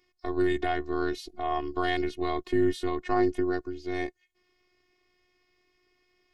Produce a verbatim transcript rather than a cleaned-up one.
a really diverse um, brand as well too. So trying to represent